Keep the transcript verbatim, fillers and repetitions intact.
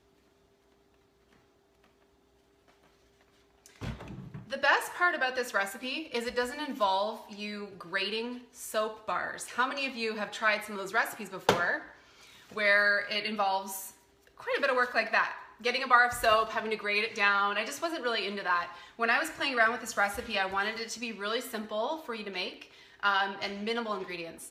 The best part about this recipe is it doesn't involve you grating soap bars. How many of you have tried some of those recipes before where it involves quite a bit of work like that? Getting a bar of soap, having to grate it down. I just wasn't really into that. When I was playing around with this recipe, I wanted it to be really simple for you to make um, and minimal ingredients.